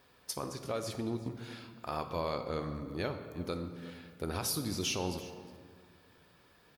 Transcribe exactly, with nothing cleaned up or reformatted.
zwanzig, dreißig Minuten. Aber ähm, ja, und dann, dann hast du diese Chance.